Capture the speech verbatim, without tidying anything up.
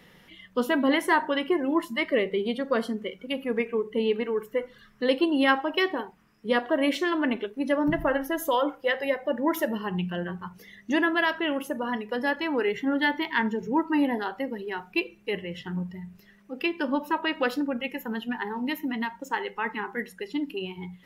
तो उसमें भले से आपको देखिए रूट्स दिख रहे थे, ये जो क्वेश्चन थे, ठीक है, क्यूबिक रूट थे, ये भी रूट्स थे, लेकिन ये आपका क्या था, ये आपका रेशनल नंबर निकला, क्योंकि जब हमने फर्दर से सॉल्व किया तो ये आपका रूट से बाहर निकल रहा था। जो नंबर आपके रूट से बाहर निकल जाते हैं वो रेशनल हो जाते हैं, एंड जो रूट में ही रह जाते हैं वही आपके इर्रेशनल होते हैं। ओके, तो होप्स आपको ये क्वेश्चन पूरी तरीके से समझ में आए होंगे। से मैंने आपको सारे पार्ट यहाँ पर डिस्कशन किए हैं।